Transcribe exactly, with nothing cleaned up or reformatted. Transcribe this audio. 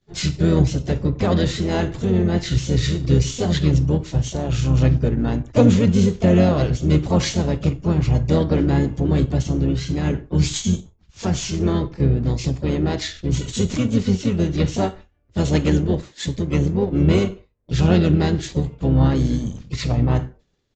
Si peu, on s'attaque au quart de finale. Premier match, il s'agit de Serge Gainsbourg face à Jean-Jacques Goldman. Comme je le disais tout à l'heure, mes proches savent à quel point j'adore Goldman. Pour moi, il passe en demi-finale aussi facilement que dans son premier match. Mais c'est très difficile de dire ça face à Gainsbourg, surtout Gainsbourg. Mais Jean-Jacques Goldman, je trouve, pour moi, il, je sais pas, il m'a